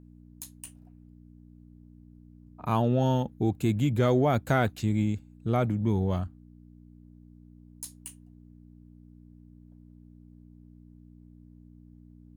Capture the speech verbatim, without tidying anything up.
Àwọn òkè gíga wà káàkiri ládùúgbò wa.